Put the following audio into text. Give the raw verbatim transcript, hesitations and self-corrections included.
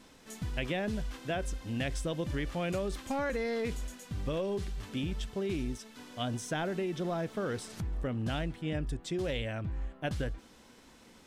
Again, that's Next Level three point oh's party. Vogue Beach Please on Saturday, July first from nine p.m. to two a.m. at the